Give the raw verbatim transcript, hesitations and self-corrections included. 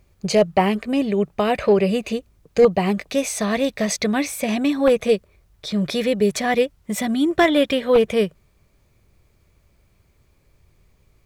जब बैंक में लूटपाट हो रही थी तो बैंक के सारे कस्टमर सहमे हुए थे, क्योंकि वे बेचारे ज़मीन पर लेटे हुए थे।